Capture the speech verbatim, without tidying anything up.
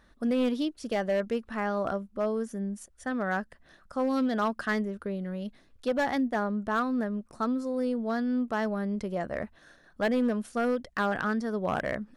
When they had heaped together a big pile of boughs and samarak, colum, and all kinds of greenery, Gibba and Thumb bound them clumsily one by one together, letting them float out onto the water.